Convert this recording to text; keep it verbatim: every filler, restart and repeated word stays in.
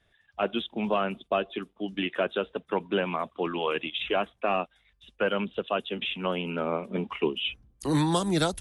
adus cumva în spațiul public această problemă a poluării și asta sperăm să facem și noi în, în Cluj. M-am mirat